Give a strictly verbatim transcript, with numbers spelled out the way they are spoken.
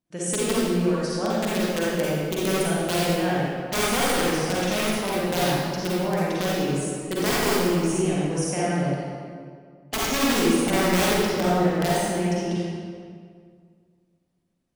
The city of New York's one hundredth birthday begins on Monday night, as records are transported back to the Roaring Twenties. The Deputy Museum was founded. Attendees are invited to honor best nineteen